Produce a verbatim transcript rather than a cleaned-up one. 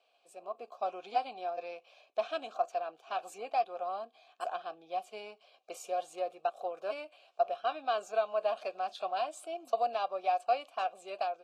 ما به کالری نیاز داره. به همین خاطرم تغذیه در دوران از اهمیت بسیار زیادی برخورداره و به همین منظورم ما در خدمت شما هستیم با نبایدهای تغذیه در دوران.